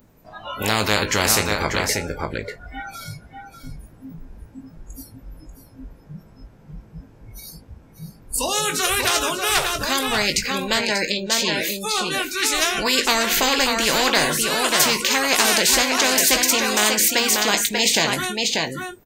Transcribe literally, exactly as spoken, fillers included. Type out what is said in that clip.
Now they're addressing, now they're the, public. addressing the public. Comrade Commander-in-Chief, we are following the order, the order to carry out the Shenzhou sixteen man spaceflight mission. mission.